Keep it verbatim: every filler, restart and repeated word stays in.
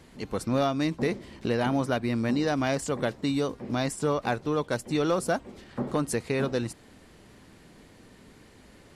Y pues nuevamente le damos la bienvenida a maestro Castillo, maestro Arturo Castillo Loza, consejero del Instituto.